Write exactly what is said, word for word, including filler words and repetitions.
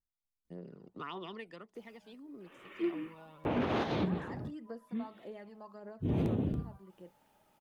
مع عمرك جربتي حاجة فيهم مكسيكي او آه، أكيد، بس ما يعني ما جربتش أطبخها قبل كده.